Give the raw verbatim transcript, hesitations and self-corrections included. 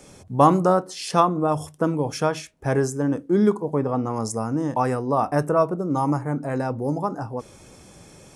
Bamdod, shom va xuftamga o'xshash farzlarni unlik o'qiydigan namozlarni ayollar atrofida nomahram erlar bo'lmagan ahvol